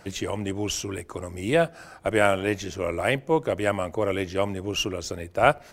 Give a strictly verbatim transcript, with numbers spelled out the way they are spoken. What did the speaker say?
Leggi omnibus sull'economia, abbiamo leggi sulla Limepok, abbiamo ancora leggi omnibus sulla sanità.